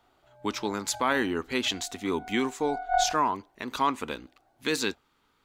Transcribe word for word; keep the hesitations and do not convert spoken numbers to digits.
which will inspire your patients to feel beautiful, strong, and confident. Visit